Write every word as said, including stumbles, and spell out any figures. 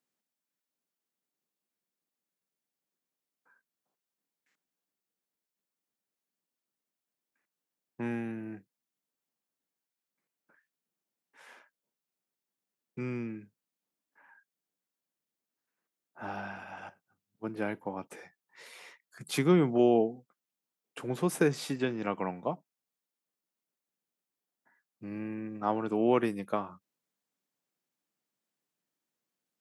음. 음. 아 뭔지 알 것 같아. 그 지금이 뭐 종소세 시즌이라 그런가? 음 아무래도 오월이니까.